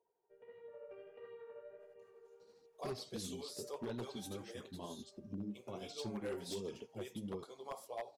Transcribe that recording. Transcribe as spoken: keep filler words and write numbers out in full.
Quatro pessoas estão tocando instrumentos. Um homem vestido de terno e wood ouvindo tocando uma flauta.